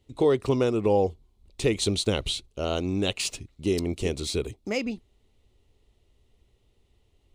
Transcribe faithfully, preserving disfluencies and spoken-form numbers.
Corey Clement at all take some snaps uh, next game in Kansas City? Maybe.